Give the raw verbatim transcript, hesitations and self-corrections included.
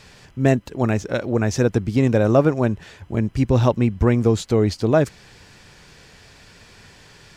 meant when I uh, when I said at the beginning that I love it when when people help me bring those stories to life.